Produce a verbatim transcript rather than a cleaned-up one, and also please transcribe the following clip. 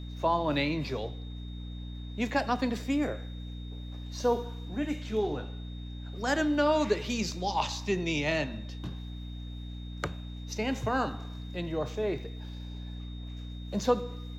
fallen angel, you've got nothing to fear. So ridicule him. Let him know that he's lost in the end. Stand firm in your faith. And so